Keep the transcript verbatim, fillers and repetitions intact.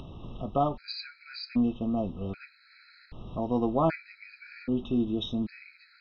about the simplest thing you can make, really. Although the winding is very tedious and